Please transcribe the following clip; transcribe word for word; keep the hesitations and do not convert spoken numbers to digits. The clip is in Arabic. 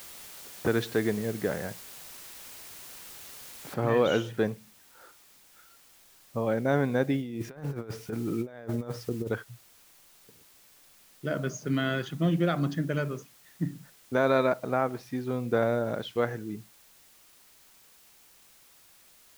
تير شتيجن يرجع يعني، فهو ماشي. اسباني. هو اي نعم النادي سهل بس اللاعب نفسه اللي رخم. لا بس ما شفناهوش بيلعب ماتشين ثلاثة أصلا. لا لا لا، لعب السيزون ده شوية حلوين.